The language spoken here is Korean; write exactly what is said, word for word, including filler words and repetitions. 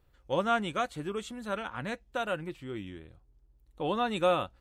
원안위가 제대로 심사를 안 했다라는 게 주요 이유예요. 그러니까 원안위가